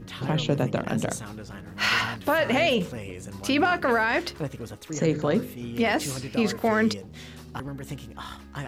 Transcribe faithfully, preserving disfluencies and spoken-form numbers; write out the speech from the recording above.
I'm sure that they're under. But hey, T-Bach arrived. I think it was a safely. Yes, he's quarantined. I remember thinking, oh, I,